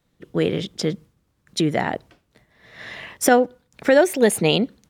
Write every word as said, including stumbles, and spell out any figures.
way to, to do that. So for those listening,